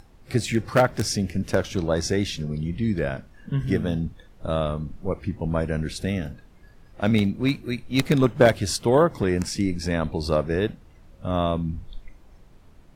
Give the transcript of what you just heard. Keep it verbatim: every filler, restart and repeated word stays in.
because you're practicing contextualization when you do that, mm-hmm. given um, what people might understand. I mean, we, we you can look back historically and see examples of it. Um,